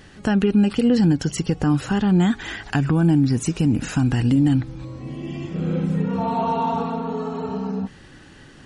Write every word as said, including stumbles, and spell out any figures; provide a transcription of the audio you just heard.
Tambirina kely aloha izany ataontsika tamin'ny farany a alohana an'izantsika ny fandalinana.